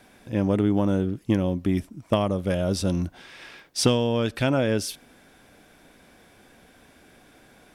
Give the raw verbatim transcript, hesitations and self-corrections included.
and what do we want to, you know, be thought of as. And so it kind of is